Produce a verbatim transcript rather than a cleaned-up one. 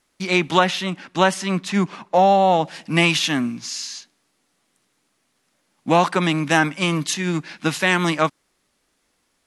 a blessing, blessing to all nations, welcoming them into the family of